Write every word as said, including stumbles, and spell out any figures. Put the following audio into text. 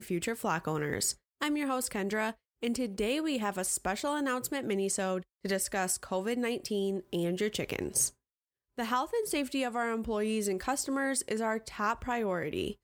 future flock owners. I'm your host, Kendra, and today we have a special announcement minisode to discuss covid nineteen and your chickens. The health and safety of our employees and customers is our top priority,